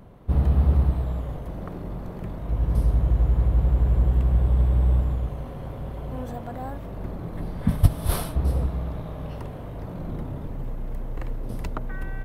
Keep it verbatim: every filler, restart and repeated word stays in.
Vamos a parar.